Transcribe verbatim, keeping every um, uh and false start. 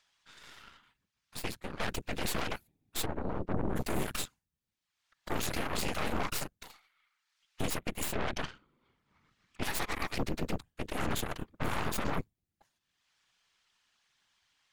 Sitten meilläkin piti saada suunnilleen tyhjäksi. Kuusikymmentä siitä oli maksettu. Niin se piti syödä. Ja se varmaan piti, piti, piti aina syödä. Vähän sama.